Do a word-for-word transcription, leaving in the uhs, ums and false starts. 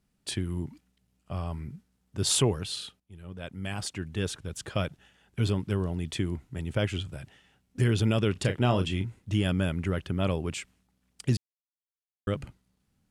to um, the source, you know, that master disc that's cut. There's a, there were only two manufacturers of that. There's another technology, technology. D M M, direct to metal, which is Europe.